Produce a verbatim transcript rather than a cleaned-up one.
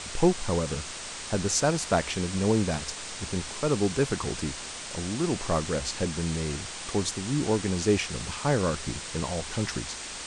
Pope, however, had the satisfaction of knowing that, with incredible difficulty, a little progress had been made towards the reorganization of the hierarchy in all countries.